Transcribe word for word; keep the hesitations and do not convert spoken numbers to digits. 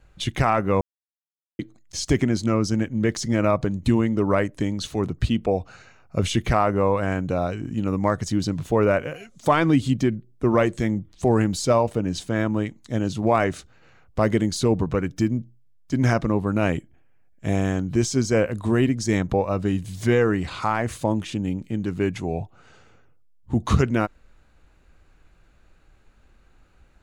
Chicago, sticking his nose in it and mixing it up and doing the right things for the people of Chicago and, uh, you know, the markets he was in before that. Finally, he did the right thing for himself and his family and his wife by getting sober, but it didn't didn't happen overnight. And this is a great example of a very high-functioning individual who could not